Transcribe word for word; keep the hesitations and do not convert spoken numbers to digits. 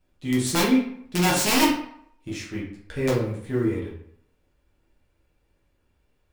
Do you see? Do you see? He shrieked, pale and infuriated.